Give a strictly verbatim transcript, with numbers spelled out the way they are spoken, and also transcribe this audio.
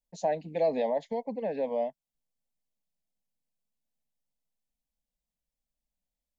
Sanki biraz yavaş mı okudun acaba?